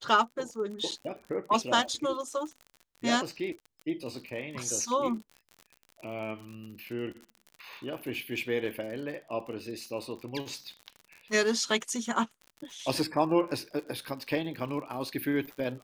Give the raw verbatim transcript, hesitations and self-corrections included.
Strafe, so irgendwie ja, auspeitschen oder so? Ja, ja, das gibt es, also Caning, das so. gibt ähm, für, ja, für, für schwere Fälle, aber es ist also, du musst... Ja, das schreckt sich ab. Also es kann nur, es, es kann, Caning kann nur ausgeführt werden